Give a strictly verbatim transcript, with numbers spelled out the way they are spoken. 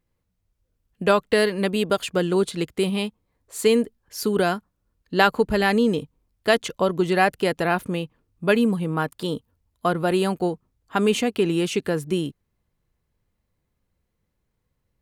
Doctor نبی بخش بلوچ لکھتے ہیں سندھ سورہ لاکھو پھلانی نے کچھ اور گجرات کے اطراف میں بڑی مہمات کیں اور وریوں کو ہمیشہ کے لیے شکست دی۔